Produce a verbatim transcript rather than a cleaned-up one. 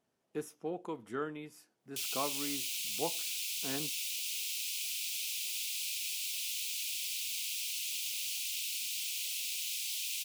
It spoke of journeys, discoveries, books, and